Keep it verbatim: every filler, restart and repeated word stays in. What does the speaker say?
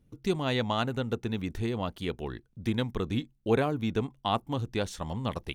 കൃത്യമായ മാനദണ്ഡത്തിന് വിധേയമാക്കിയപ്പോൾ ദിനംപ്രതി ഒരാൾ വീതം ആത്മഹത്യാശ്രമം നടത്തി